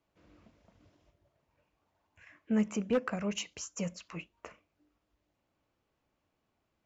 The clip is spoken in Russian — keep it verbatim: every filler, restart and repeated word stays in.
на тебе короче пиздец будет